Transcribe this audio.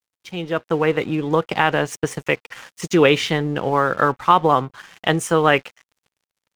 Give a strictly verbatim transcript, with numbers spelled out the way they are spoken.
change up the way that you look at a specific situation or or problem. And so like